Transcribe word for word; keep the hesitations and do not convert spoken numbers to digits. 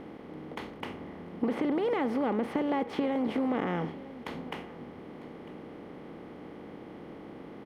Musulmai na zuwa masallaci ran Juma'a.